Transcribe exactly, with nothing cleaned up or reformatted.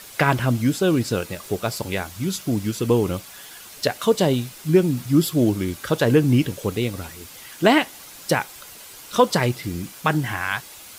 การทำ user research เนี่ยโฟกัสสองอย่าง useful usable เนาะจะเข้าใจเรื่อง useful หรือเข้าใจเรื่องนี้ของคนได้อย่างไรและจะเข้าใจถึงปัญหา